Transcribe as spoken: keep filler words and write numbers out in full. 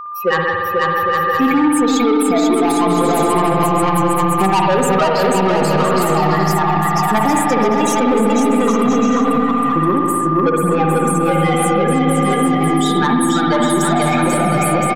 Schwanz von der Fuß